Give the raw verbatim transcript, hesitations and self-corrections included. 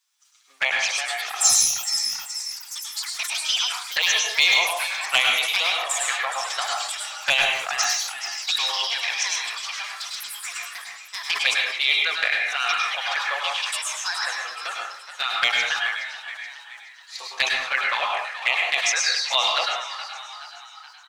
This is way of writing the object of the parent class. So you can you can create the uh, object of the parent. So then dot can access all the